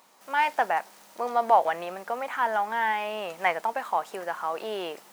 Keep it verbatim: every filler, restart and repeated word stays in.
ไม่แต่แบบมึงมาบอกวันนี้มันก็ไม่ทันแล้วไงไหนจะต้องไปขอคิวจากเขาอีก